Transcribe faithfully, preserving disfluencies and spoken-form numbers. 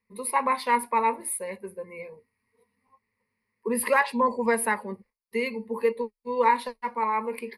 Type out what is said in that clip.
Tu sabe achar as palavras certas, Daniel. Por isso que eu acho bom conversar contigo, porque tu, tu acha a palavra que